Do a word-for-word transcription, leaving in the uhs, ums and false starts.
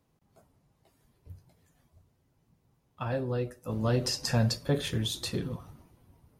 I like the light tent pictures too.